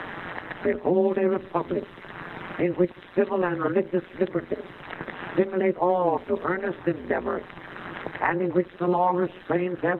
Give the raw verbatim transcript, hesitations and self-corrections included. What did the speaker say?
Behold a republic in which civil and religious liberties stimulate all to earnest endeavor, and in which the law restrains every